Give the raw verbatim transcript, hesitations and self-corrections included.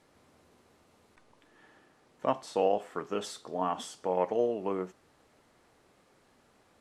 That's all for this glass bottle.